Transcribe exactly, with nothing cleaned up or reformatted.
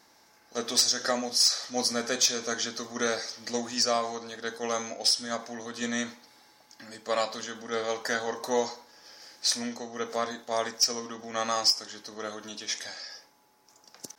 Letos řeka moc, moc neteče, takže to bude dlouhý závod, někde kolem osmi a půl hodiny. Vypadá to, že bude velké horko, slunko bude pálit celou dobu na nás, takže to bude hodně těžké.